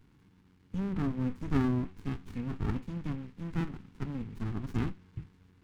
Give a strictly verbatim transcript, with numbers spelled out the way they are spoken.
邊個會知道殺死海鮮嘅邊間民生園就好食？